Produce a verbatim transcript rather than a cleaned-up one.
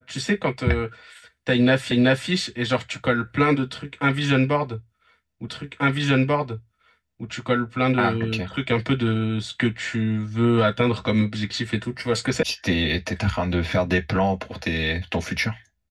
Tu sais, quand euh, t'as une, affi- une affiche et genre tu colles plein de trucs, un vision board, ou truc, un vision board, où tu colles plein Ah, de ok. trucs un peu de ce que tu veux atteindre comme objectif et tout, tu vois ce que c'est? Si t'es, t'es en train de faire des plans pour tes, ton futur.